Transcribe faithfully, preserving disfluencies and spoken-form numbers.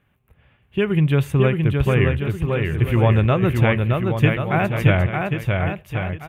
Here we can just select the player. If you want another tag, another tag, add tag, add tag, add tag.